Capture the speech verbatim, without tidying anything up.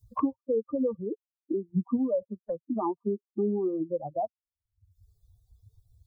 course colorée. Et du coup, euh, ça se passe en fonction euh, de la date.